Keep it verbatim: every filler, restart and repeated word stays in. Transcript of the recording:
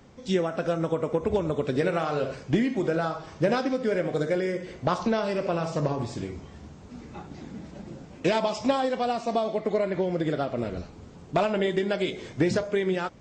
වට කරනකොට කොට කොන්නකොට ජෙනරාල් දිවි පුදලා ජනාධිපතිවරයා මොකද කළේ? බස්නාහිර පළාත් සභාව විසිරෙව්වා. එයා බස්නාහිර පළාත් සභාව කොට්ටු කරන්නේ කොහොමද කියලා කල්පනා කළා. බලන්න මේ දෙන්නගේ දේශප්‍රේමී